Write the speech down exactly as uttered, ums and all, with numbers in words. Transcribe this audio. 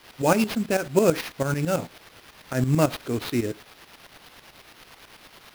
Why isn't that bush burning up? I must go see it.